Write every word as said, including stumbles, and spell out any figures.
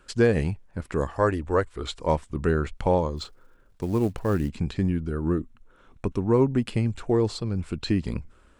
Next day, after a hearty breakfast off the bear's paws, the little party continued their route, but the road became toilsome and fatiguing.